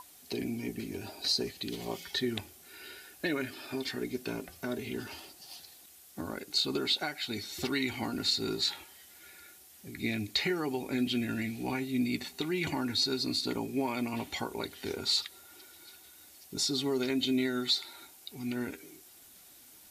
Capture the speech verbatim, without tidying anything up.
thing, maybe a safety lock too. Anyway, I'll try to get that out of here. Alright, so there's actually three harnesses. Again, terrible engineering. Why you need three harnesses instead of one on a part like this. This is where the engineers, when they're